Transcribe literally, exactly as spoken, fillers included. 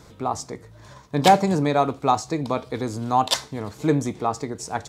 plastic. The entire thing is made out of plastic, but it is not, you know, flimsy plastic. It's actually